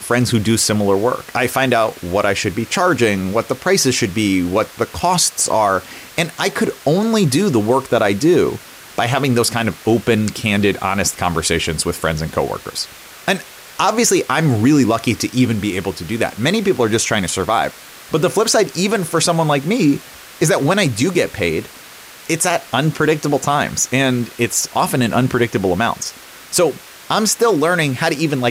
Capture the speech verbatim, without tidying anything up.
friends who do similar work. I find out what I should be charging, what the prices should be, what the costs are. And I could only do the work that I do by having those kind of open, candid, honest conversations with friends and coworkers. And obviously, I'm really lucky to even be able to do that. Many people are just trying to survive. But the flip side, even for someone like me, is that when I do get paid, it's at unpredictable times, and it's often in unpredictable amounts. So I'm still learning how to even like